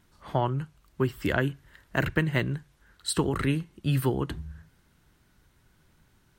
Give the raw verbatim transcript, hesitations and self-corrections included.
hon, weithiau, erbyn hyn, stori, i fod.